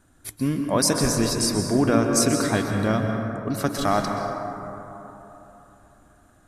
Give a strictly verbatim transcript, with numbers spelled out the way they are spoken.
äußerte sich Swoboda zurückhaltender und vertrat